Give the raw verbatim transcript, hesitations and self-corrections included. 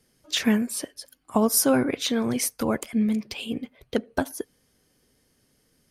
Transit also originally stored and maintained the buses.